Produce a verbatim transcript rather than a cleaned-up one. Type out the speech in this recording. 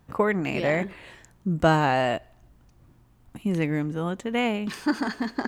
coordinator, yeah. but he's a Groomzilla today.